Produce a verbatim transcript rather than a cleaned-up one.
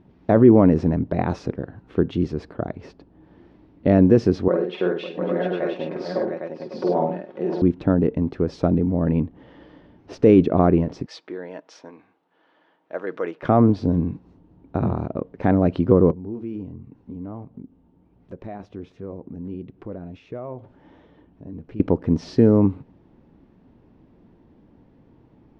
Everyone is an ambassador for Jesus Christ. And this is where the church, where the church, I think, is so, I think, blown it, is we've turned it into a Sunday morning stage audience experience, and everybody comes and uh, kind of like you go to a movie, and, you know, the pastors feel the need to put on a show, and the people consume.